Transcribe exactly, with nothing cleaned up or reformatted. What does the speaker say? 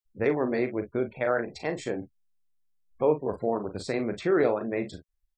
They were made with good care and intention. Both were formed with the same material and made to